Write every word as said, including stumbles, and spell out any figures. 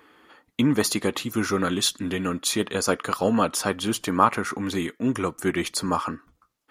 Investigative Journalisten denunziert er seit geraumer Zeit systematisch, um sie unglaubwürdig zu machen.